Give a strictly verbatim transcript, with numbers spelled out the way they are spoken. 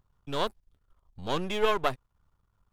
দিনত মন্দিৰৰ বাহিৰত